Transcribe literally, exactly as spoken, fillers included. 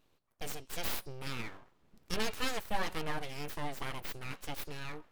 is it just now? And I kind of feel like I know the answer is that it's not just now,